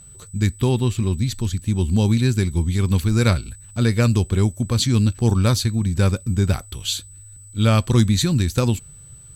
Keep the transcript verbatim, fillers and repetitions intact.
de todos los dispositivos móviles del gobierno federal, alegando preocupación por la seguridad de datos. La prohibición de Estados Unidos